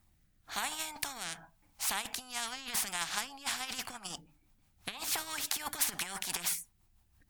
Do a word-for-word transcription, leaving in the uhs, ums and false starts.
肺炎とは、細菌やウイルスが肺に入り込み、炎症を引き起こす病気です。